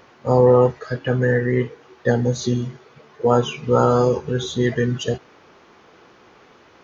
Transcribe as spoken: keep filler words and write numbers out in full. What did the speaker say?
Overall, "Katamari Damacy" was well received in Japan.